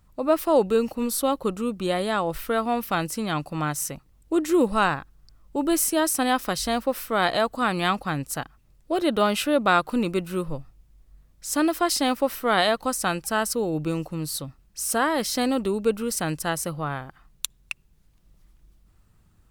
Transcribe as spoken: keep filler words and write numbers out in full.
Wobɛfa wo benkum so akoduru beae a wɔfrɛ hɔ Mfante Nyankoma ase. Woduru hɔ a, wobesi asane afa hyɛn foforo a ɛkɔ Anwea Nkwanta. Wode dɔnhwere baako ne beduru hɔ. Sane fa hyɛn foforo a ɛkɔ Santaase wɔ wo benkum so. Saa ɛhyɛn no de wo beduru Santaase hɔ a.